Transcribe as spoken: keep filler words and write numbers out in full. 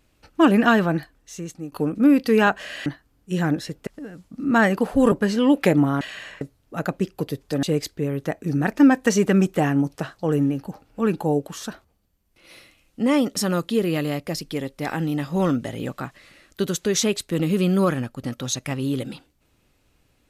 Mä olin aivan siis niin kuin myyty ja ihan sitten, mä niin kuin rupesin lukemaan aika pikkutyttönä Shakespeareita ymmärtämättä siitä mitään, mutta olin, niin kuin, olin koukussa. Näin sanoo kirjailija ja käsikirjoittaja Annina Holmberg, joka tutustui Shakespeareen hyvin nuorena, kuten tuossa kävi ilmi.